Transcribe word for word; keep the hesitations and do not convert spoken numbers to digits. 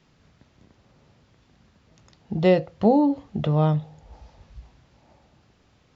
дэдпул два